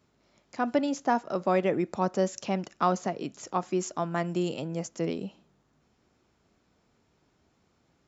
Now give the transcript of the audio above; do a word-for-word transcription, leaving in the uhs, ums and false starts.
company staff avoided reporters camped outside its office on Monday and yesterday